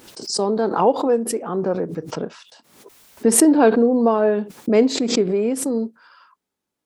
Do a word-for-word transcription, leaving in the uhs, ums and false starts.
sondern auch, wenn sie andere betrifft. Wir sind halt nun mal menschliche Wesen